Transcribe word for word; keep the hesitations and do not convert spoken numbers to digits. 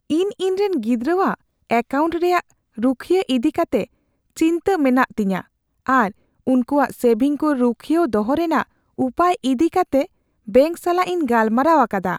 ᱤᱧ ᱤᱧᱨᱮᱱ ᱜᱤᱫᱽᱨᱟᱹᱣᱟᱜ ᱮᱠᱟᱣᱩᱱᱴ ᱨᱮᱭᱟᱜ ᱨᱩᱠᱷᱤᱭᱟᱹ ᱤᱫᱤ ᱠᱟᱛᱮ ᱪᱤᱱᱛᱟᱹ ᱢᱮᱱᱟᱜ ᱛᱤᱧᱟᱹ ᱟᱨ ᱩᱱᱠᱩᱣᱟᱜ ᱥᱮᱵᱷᱤᱝ ᱠᱚ ᱨᱩᱠᱷᱤᱭᱟᱹᱣ ᱫᱚᱦᱚ ᱨᱮᱱᱟᱜ ᱩᱯᱟᱹᱭ ᱤᱫᱤ ᱠᱟᱛᱮ ᱵᱮᱝᱠ ᱥᱟᱞᱟᱜ ᱤᱧ ᱜᱟᱞᱢᱟᱨᱟᱣ ᱟᱠᱟᱫᱟ ᱾